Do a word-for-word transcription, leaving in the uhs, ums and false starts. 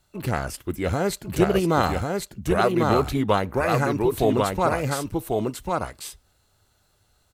Cast with your host, Dimity Ma. Your host, Dimity Ma. Brought to you by Greyhound Performance Products. Greyhound Performance Products.